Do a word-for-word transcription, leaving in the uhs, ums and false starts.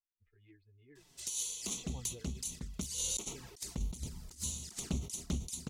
for years and years. The ones that are